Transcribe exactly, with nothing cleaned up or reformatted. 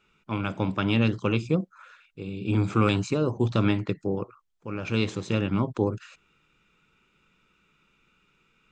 a una compañera del colegio, eh, influenciado justamente por, por las redes sociales, ¿no? Por